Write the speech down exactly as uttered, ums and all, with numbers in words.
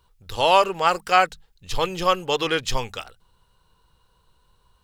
ধর মার কাট ঝনঝন বদলের ঝংকার